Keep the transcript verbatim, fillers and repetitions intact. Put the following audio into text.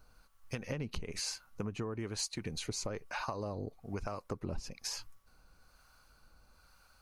In any case, the majority of his students recite Hallel without the blessings.